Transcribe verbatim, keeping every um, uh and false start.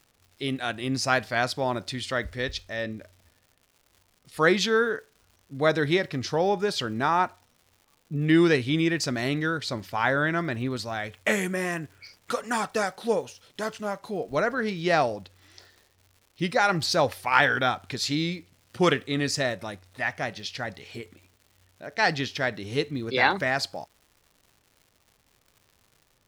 in an inside fastball on a two-strike pitch. And Frazier, whether he had control of this or not, knew that he needed some anger, some fire in him, and he was like, hey, man, not that close. That's not cool. Whatever he yelled, he got himself fired up because he put it in his head like, that guy just tried to hit me. That guy just tried to hit me with yeah. that fastball.